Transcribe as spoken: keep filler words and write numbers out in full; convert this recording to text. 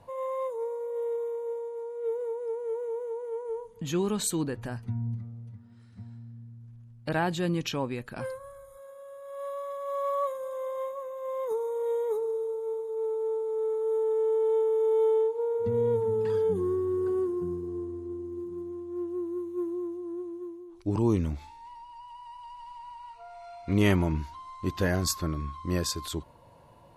Đuro Sudeta. Rađanje čovjeka. U rujnu, nijemom i tajanstvenom mjesecu,